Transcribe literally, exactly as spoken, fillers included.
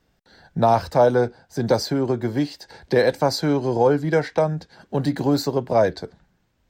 Nachteile sind das höhere Gewicht, der etwas höhere Rollwiderstand und die größere Breite.